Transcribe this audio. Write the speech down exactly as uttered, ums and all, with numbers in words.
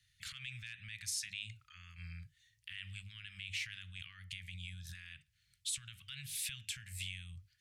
becoming that mega city, um, and we want to make sure that we are giving you that sort of unfiltered view